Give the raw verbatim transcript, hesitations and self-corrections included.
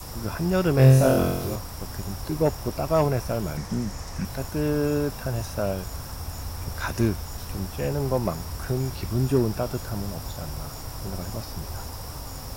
한여름 햇살 이렇게 좀 뜨겁고 따가운 햇살 말고 따뜻한 햇살 가득 좀 쬐는 것만큼 기분 좋은 따뜻함은 없지 않나 생각을 해봤습니다.